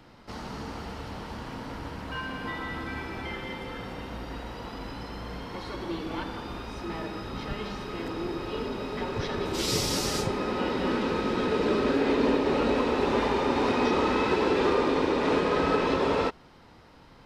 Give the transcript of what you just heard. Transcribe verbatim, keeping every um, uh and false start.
Osobný vlak smer Šarišské lúky, Kalušany.